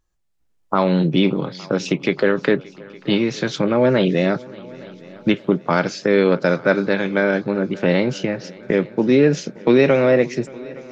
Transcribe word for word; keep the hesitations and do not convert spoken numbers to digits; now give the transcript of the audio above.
aún vivos. Así que creo que sí, eso es una buena idea, disculparse o tratar de arreglar algunas diferencias que pudies- pudieron haber existido